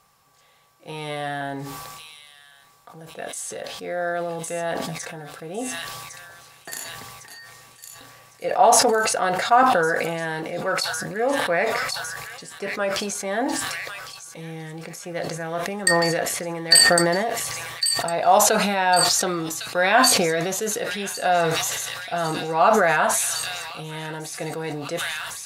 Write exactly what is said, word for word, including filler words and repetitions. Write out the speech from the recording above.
And I'll let that sit here a little bit. That's kind of pretty. It also works on copper, and it works real quick. Just dip my piece in, and you can see that developing. I'm going to leave that sitting in there for a minute. I also have some brass here. This is a piece of um, raw brass, and I'm just going to go ahead and dip